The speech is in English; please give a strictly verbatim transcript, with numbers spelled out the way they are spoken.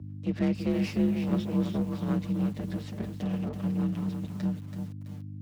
Evacuation was also coordinated to Spittal Urban Hospital.